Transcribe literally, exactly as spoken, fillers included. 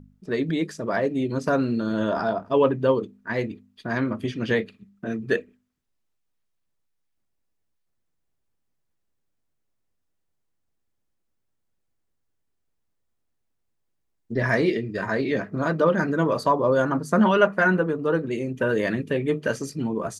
تلاقيه بيكسب عادي مثلا آه، اول الدوري عادي، فاهم؟ مفيش مشاكل. د- دي حقيقي، دي حقيقة. احنا الدوري عندنا بقى صعب قوي. انا بس انا هقول لك فعلا ده بيندرج لايه. انت يعني انت جبت اساس الموضوع،